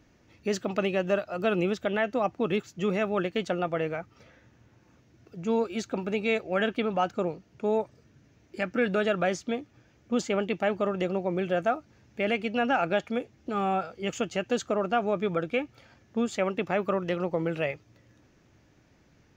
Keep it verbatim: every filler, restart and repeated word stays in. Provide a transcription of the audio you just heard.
इस कंपनी के अंदर अगर निवेश करना है तो आपको रिस्क जो है वो लेके ही चलना पड़ेगा। जो इस कंपनी के ऑर्डर की मैं बात करूं तो अप्रैल दो हज़ार बाईस में दो सौ पचहत्तर करोड़ देखने को मिल रहा था। पहले कितना था, अगस्त में एक सौ छत्तीस करोड़ था, वो अभी बढ़ के दो सौ पचहत्तर करोड़ देखने को मिल रहा है।